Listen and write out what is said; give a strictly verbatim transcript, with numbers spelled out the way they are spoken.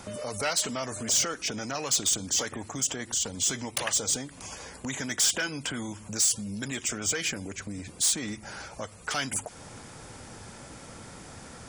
a vast amount of research and analysis in psychoacoustics and signal processing, we can extend to this miniaturization, which we see, a kind of